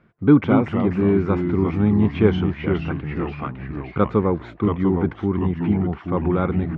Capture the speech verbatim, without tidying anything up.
Był czas, kiedy Zastróżny nie cieszył się aż takim zaufaniem. Pracował w studiu wytwórni filmów fabularnych